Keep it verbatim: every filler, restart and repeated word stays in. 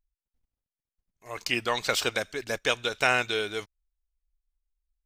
OK, donc ça serait de la, pe- de la perte de temps de, de...